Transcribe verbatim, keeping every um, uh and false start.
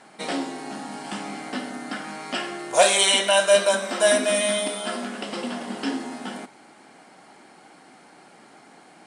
भयेनदनन्दने